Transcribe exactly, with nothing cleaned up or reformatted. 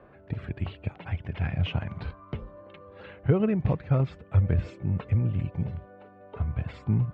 die für dich geeigneter erscheint. Höre den Podcast am besten im Liegen. Am besten